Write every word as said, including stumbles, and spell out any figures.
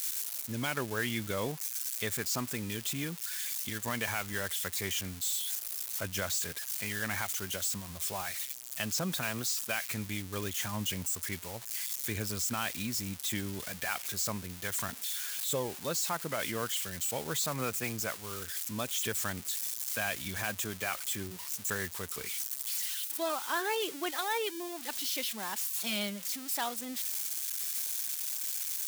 no matter where you go, if it's something new to you, you're going to have your expectations adjusted, and you're going to have to adjust them on the fly. And sometimes that can be really challenging for people because it's not easy to adapt to something different. So let's talk about your experience. What were some of the things that were much different that you had to adapt to very quickly? Well, I when I moved up to Shishmaref in two thousand